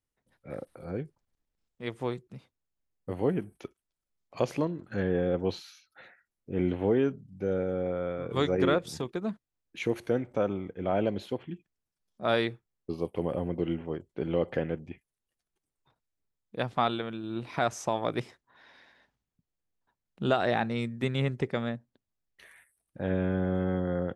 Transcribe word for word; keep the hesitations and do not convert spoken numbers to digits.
آه، ايوه. ايه فويد دي؟ فويد اصلا آه، بص، الفويد آه، فويد زي، جرابس وكده. شفت انت ال- العالم السفلي؟ ايوه. بالظبط، هم هم دول الفويد اللي هو الكائنات دي. يا معلم الحياة الصعبة دي. لا يعني اديني هنت كمان. آه